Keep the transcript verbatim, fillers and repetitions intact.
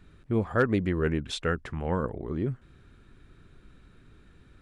You will hardly be ready to start tomorrow, will you?